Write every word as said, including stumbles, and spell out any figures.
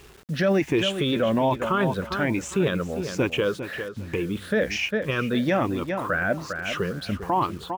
Jellyfish, Jellyfish feed on all feed kinds on all of kinds tiny sea animals, animals such as baby fish and the young of crabs, shrimps, and prawns.